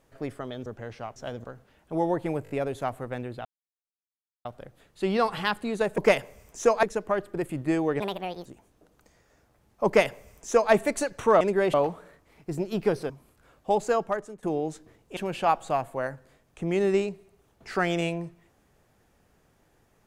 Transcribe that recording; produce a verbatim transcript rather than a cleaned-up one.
from in repair shops either. And we're working with the other software vendors out, out there. So you don't have to use iFixit. Okay, so iFixit parts, but if you do, we're going to make it very easy. Okay, so iFixit Pro Integration Pro is an ecosystem. Wholesale parts and tools, integration with shop software, community, training,